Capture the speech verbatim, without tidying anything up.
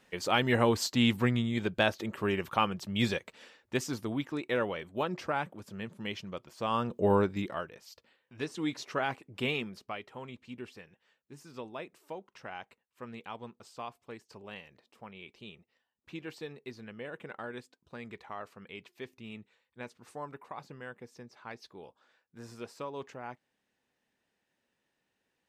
I'm your host, Steve, bringing you the best in Creative Commons music. This is the Weekly Airwave, one track with some information about the song or the artist. This week's track, Games by Tony Peterson. This is a light folk track from the album A Soft Place to Land, twenty eighteen. Peterson is an American artist playing guitar from age fifteen and has performed across America since high school. This is a solo track.